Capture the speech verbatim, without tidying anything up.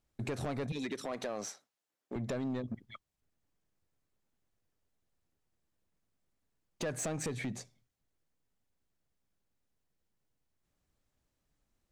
quatre-vingt-quatorze et quatre-vingt-quinze. Où il termine bien. quatre, cinq, sept, huit.